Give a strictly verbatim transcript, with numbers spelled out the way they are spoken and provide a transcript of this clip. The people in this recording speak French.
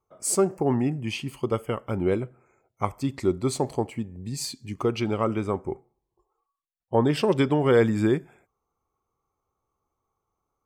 cinq pour mille du chiffre d'affaires annuel, article deux cent trente-huit bis du Code général des impôts. En échange des dons réalisés,